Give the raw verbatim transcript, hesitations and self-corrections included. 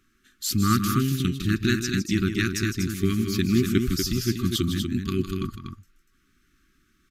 Smartphones und Tablets in ihrer derzeitigen Form sind nur für passive Konsumenten brauchbar.